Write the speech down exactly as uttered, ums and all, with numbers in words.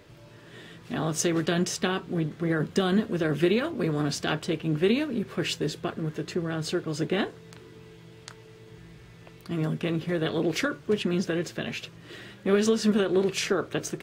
Now let's say we're done to stop. We, we are done with our video. We want to stop taking video. You push this button with the two round circles again. And you'll again hear that little chirp, which means that it's finished. You always listen for that little chirp. That's the